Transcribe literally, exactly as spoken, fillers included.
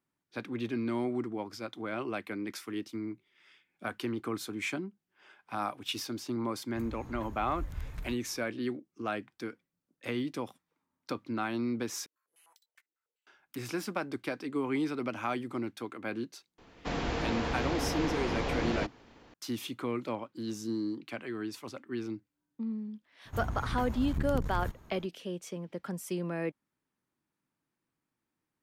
that we didn't know would work that well, like an exfoliating uh, chemical solution, uh, which is something most men don't know about. And it's sadly like the eight or top nine best. It's less about the categories than about how you're going to talk about it. And I don't think there is actually like difficult or easy categories for that reason. Mm. But, but how do you go about educating the consumer?